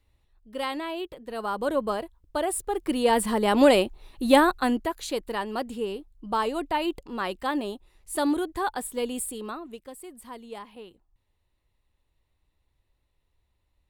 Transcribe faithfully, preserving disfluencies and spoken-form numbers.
Granite द्रवाबरोबर परस्परक्रिया झाल्यामुळे या अंतहक्षेत्रांमध्ये biotite मायकाने समृद्ध असलेली सीमा विकसित झाली आहे.